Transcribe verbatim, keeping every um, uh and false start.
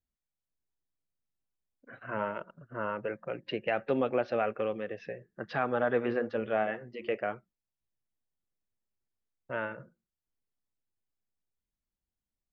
हाँ हाँ बिल्कुल ठीक है। अब तुम अगला सवाल करो मेरे से। अच्छा, हमारा रिवीजन चल रहा है जीके का। हाँ